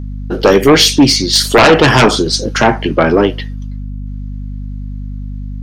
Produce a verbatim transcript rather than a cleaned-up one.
Diverse species fly to houses attracted by light.